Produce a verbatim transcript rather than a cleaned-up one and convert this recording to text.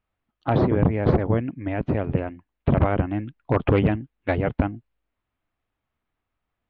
Hasiberria zegoen meatze aldean, Trapagaranen, Ortuellan, Gallartan...